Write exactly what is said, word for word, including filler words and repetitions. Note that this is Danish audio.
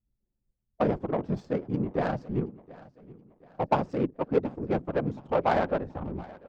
og jeg får lov til at se ind i deres liv, og bare se, okay, det fungerer for dem, så tror jeg bare, jeg gør det samme.